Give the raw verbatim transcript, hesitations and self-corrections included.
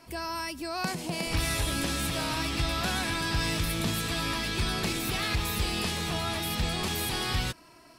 Got your hair, got your eyes, got your exact same horoscope sign.